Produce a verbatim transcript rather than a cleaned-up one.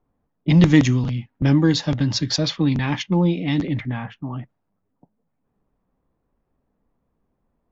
Individually, members have been successful nationally and internationally.